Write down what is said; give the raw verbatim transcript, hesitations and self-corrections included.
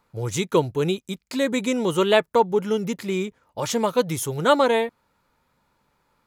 म्हजी कंपनी इतले बेगीन म्हजो लॅपटॉप बदलून दितली अशें म्हाका दिसूंक ना मरे!